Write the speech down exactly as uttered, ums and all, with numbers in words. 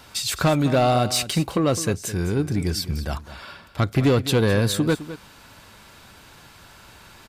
축하합니다. 치킨 콜라 세트 드리겠습니다. 박 피디 어쩌래 수백